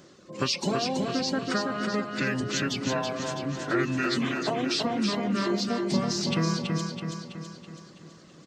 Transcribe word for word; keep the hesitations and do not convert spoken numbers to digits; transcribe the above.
'Cause gold is a guy that thinks it's rough, and is also known as a buster.